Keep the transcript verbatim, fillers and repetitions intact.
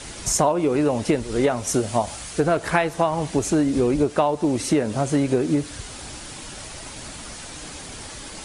少有一种建筑的样式哈，所以它的开窗不是有一个高度线，它是一个一。